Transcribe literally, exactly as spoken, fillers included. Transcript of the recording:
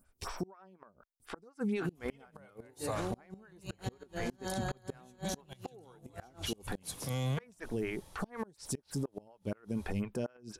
primer. For those of you who may not know, so primer is the coat of paint that you put down before the actual paint. Mm. Basically, primer sticks to the wall better than paint does,